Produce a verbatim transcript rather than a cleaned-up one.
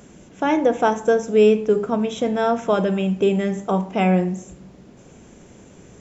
find the fastest way to Commissioner for the Maintenance of Parents